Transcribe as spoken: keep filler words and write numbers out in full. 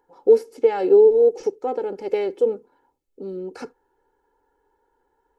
오스트리아 요 국가들은 되게 좀 음, 각